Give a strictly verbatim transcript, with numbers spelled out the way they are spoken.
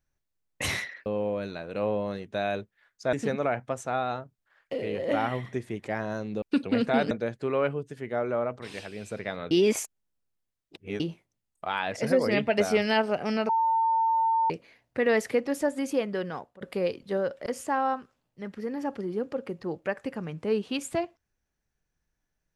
o el ladrón y tal. O sea, diciendo la vez pasada que yo Eh, estaba justificando. Tú me estabas, entonces tú lo ves justificable ahora porque es alguien cercano a ti. y Y, sí, ah, eso es eso sí me pareció egoísta. una, ra- una Pero es que tú estás diciendo no, porque yo estaba, me puse en esa posición porque tú prácticamente dijiste